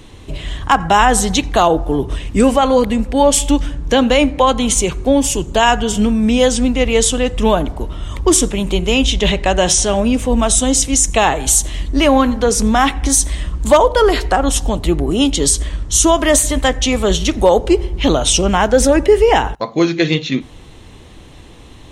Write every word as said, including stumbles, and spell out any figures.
a base de cálculo e o valor do imposto também podem ser consultados no mesmo endereço eletrônico. O superintendente de Arrecadação e Informações Fiscais, Leônidas Marques, volta a alertar os contribuintes sobre as tentativas de golpe relacionadas ao I P V A. Uma coisa que a gente